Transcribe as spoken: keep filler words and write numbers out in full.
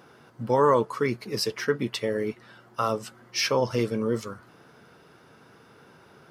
Borough Creek is a tributary of Shoalhaven River.